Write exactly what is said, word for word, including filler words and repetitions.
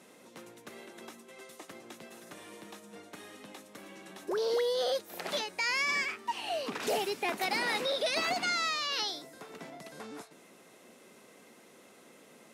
見つけた。デルタからは逃げられない。